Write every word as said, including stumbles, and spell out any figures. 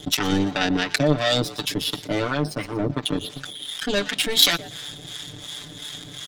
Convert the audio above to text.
joined by my co-host, Patricia Taylor. Say hello, Patricia. Hello, Patricia.